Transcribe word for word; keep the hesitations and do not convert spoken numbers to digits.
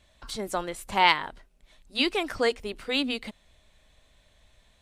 Options on this tab. You can click the preview